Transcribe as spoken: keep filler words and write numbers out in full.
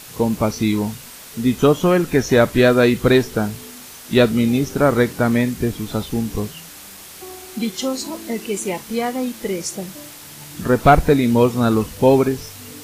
compasivo. Dichoso el que se apiada y presta, y administra rectamente sus asuntos. Dichoso el que se apiada y presta. Reparte limosna a los pobres,